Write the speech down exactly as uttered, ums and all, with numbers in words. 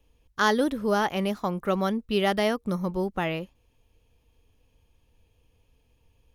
আলুত হোৱা এনে সংক্ৰমণ পীড়াদায়ক নহবও পাৰে